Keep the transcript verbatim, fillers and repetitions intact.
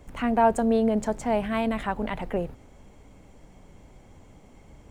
ทางเราจะมีเงินชดเชยให้นะคะคุณอัธกฤษ